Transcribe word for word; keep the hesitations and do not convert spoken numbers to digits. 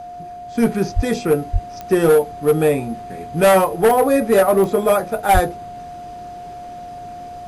superstition still remained. Now, while we're there, I'd also like to add